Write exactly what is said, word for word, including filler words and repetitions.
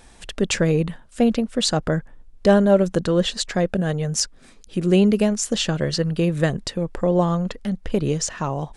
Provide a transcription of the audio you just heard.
betrayed, fainting for supper, done out of the delicious tripe and onions, he leaned against the shutters and gave vent to a prolonged and piteous howl.